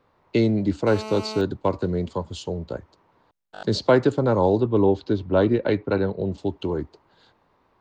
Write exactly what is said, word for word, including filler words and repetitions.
en die Vrystaatse Departement van Gesondheid. Ten spyte van herhaalde beloftes bly die uitbreiding onvoltooid.